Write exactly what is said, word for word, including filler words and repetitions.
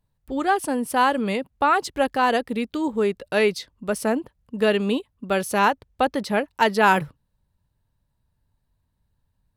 पूरा संसारमे पाँच प्रकारक ऋतु होइत अछि वसन्त, गर्मी, बरसात, पतझड़ आ जाड़।